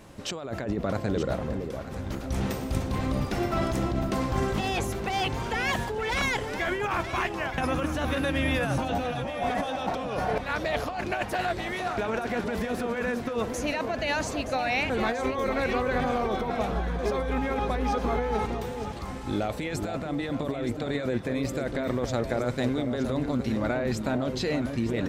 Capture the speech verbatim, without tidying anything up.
Echó a la calle para celebrarlo. ¡Espectacular! ¡Que viva España! La mejor sensación de mi vida. La mejor noche de mi vida. La verdad que es precioso ver esto. Ha sido apoteósico, ¿eh? El mayor logro no es haber ganado la Eurocopa, es haber unido al país otra vez. La fiesta también por la victoria del tenista Carlos Alcaraz en Wimbledon continuará esta noche en Cibeles.